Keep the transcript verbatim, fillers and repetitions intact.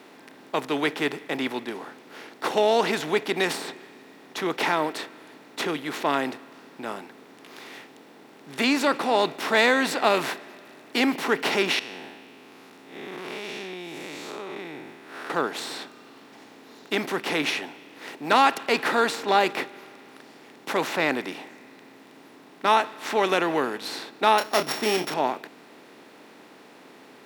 of the wicked and evildoer. Call his wickedness to account till you find none. These are called prayers of imprecation. Curse. Imprecation. Not a curse like profanity. Not four-letter words. Not obscene talk.